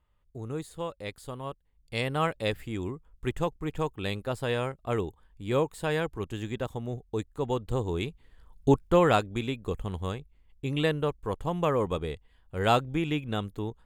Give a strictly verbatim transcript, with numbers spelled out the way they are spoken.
ঊনৈশ শ এক চনত এন আৰ এফ ইউ-ৰ পৃথক পৃথক লেংকাশ্বায়াৰ আৰু ইয়ৰ্কশ্বায়াৰ প্ৰতিযোগিতাসমূহ ঐক্যবদ্ধ হৈ উত্তৰ ৰাগবী লীগ গঠন হয়; ইংলেণ্ডত প্ৰথমবাৰৰ বাবে ৰাগবী লীগ নামটো